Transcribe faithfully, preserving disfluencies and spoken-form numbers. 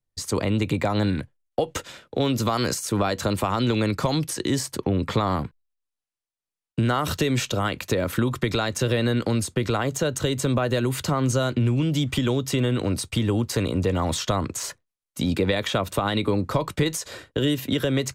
ist zu Ende gegangen. Ob und wann es zu weiteren Verhandlungen kommt, ist unklar. Nach dem Streik der Flugbegleiterinnen und Begleiter treten bei der Lufthansa nun die Pilotinnen und Piloten in den Ausstand. Die Gewerkschaft Vereinigung Cockpit rief ihre Mitglieder